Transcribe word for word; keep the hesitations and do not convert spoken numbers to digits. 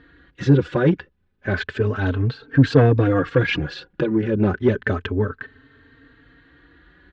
"Is it a fight?" asked Phil Adams, who saw by our freshness that we had not yet got to work.